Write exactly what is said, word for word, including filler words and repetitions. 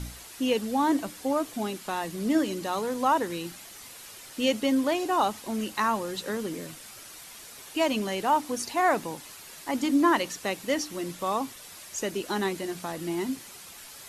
He had won a four point five million dollar lottery. He had been laid off only hours earlier. Getting laid off was terrible. I did not expect this windfall, said the unidentified man.